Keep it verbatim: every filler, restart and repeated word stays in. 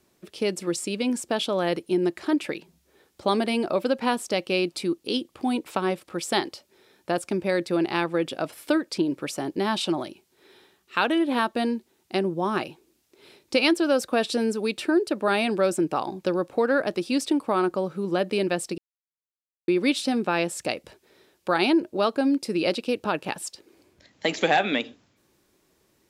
of kids receiving special ed in the country, plummeting over the past decade to eight point five percent. That's compared to an average of thirteen percent nationally. How did it happen, and why? To answer those questions, we turn to Brian Rosenthal, the reporter at the Houston Chronicle who led the investigation. We reached him via Skype. Brian, welcome to the Educate podcast. Thanks for having me.